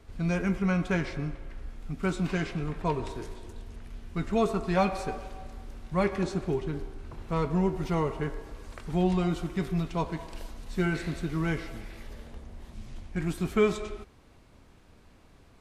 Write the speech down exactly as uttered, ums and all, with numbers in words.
in their implementation and presentation of policies, which was at the outset rightly supported by a broad majority of all those who had given the topic serious consideration. It was the first